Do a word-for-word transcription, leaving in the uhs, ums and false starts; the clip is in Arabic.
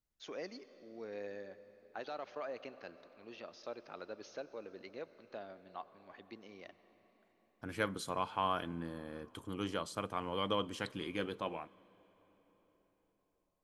سؤالي، وعايز اعرف رايك انت، التكنولوجيا اثرت على ده بالسلب ولا بالايجاب؟ وانت من ع- من محبين ايه يعني؟ انا شايف بصراحة ان التكنولوجيا اثرت على الموضوع دوت بشكل ايجابي طبعا.